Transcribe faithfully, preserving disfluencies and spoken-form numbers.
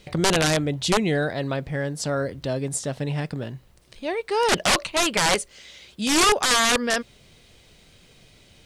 Heckerman, and I am a junior, and my parents are Doug and Stephanie Heckerman. Very good. Okay, guys. You are mem-